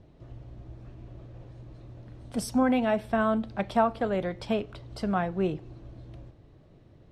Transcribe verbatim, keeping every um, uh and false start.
This morning I found a calculator taped to my Wii.